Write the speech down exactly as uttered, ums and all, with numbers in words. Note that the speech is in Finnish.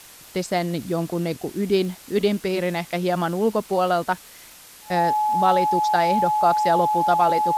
poliittisen jonkun niin kuin ydin, ydinpiirin ehkä hieman ulkopuolelta ö, valituksi tai ehdokkaaksi ja lopulta valituksi